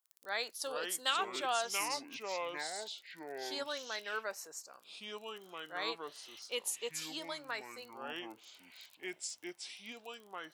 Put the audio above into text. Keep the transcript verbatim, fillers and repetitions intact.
Right? So right? it's not so just, it's not just healing my nervous system. Healing my right? nervous system. It's it's healing, healing my, my finger. Right? It's it's healing my